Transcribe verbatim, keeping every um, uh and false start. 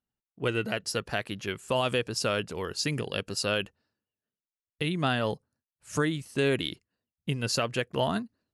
whether that's a package of five episodes or a single episode, email free thirty in the subject line